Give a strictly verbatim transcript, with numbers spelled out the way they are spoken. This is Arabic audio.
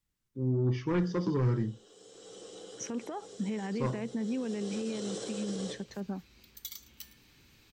وشوية صلصة صغيرين. سلطة اللي هي العادية صح. بتاعتنا دي ولا اللي هي اللي بتيجي مشطشطة؟